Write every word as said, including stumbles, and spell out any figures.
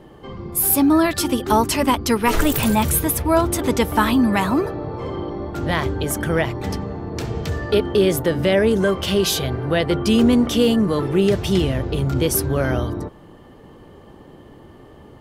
Similar to the altar that directly connects this world to the Divine Realm? That is correct. It is the very location where the Demon King will reappear in this world.